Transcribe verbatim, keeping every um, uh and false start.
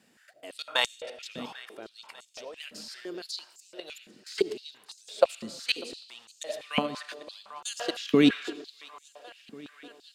Ever made a family can enjoy that cinematic feeling of sinking into the softest seats and being mesmerised by massive screens.